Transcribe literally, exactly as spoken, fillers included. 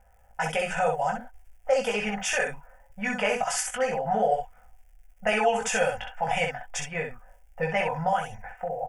I gave her one. They gave him two. You gave us three or more. They all returned from him to you, though they were mine before.